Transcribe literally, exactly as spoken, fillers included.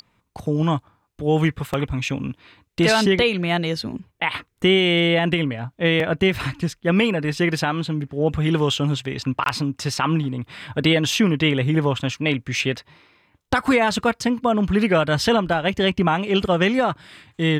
kroner bruger vi på folkepensionen. Det, det var en cirka... del mere end S U'en. Ja, det er en del mere. Øh, og det er faktisk, jeg mener, det er cirka det samme, som vi bruger på hele vores sundhedsvæsen, bare sådan til sammenligning. Og det er en syvende del af hele vores nationalbudget. Der kunne jeg altså godt tænke mig nogle politikere, der selvom der er rigtig, rigtig mange ældre vælgere, øh,